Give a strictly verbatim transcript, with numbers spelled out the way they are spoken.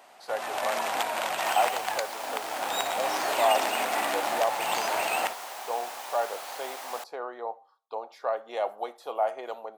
Second money. I didn't catch it because everybody gets the opportunity. Don't try to save material. Don't try, yeah, wait till I hit them when